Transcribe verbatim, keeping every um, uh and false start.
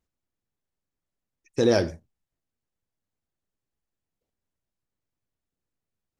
كلعبة.